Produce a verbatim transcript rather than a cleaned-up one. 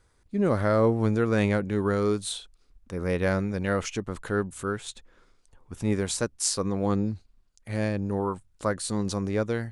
You know how, when they're laying out new roads, they lay down the narrow strip of curb first, with neither sets on the one hand nor flagstones on the other,